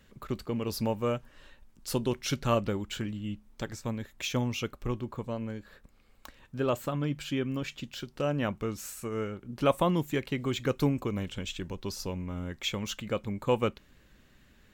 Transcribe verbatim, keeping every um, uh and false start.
krótką rozmowę co do czytadeł, czyli tak zwanych książek produkowanych dla samej przyjemności czytania, bez, dla fanów jakiegoś gatunku najczęściej, bo to są książki gatunkowe.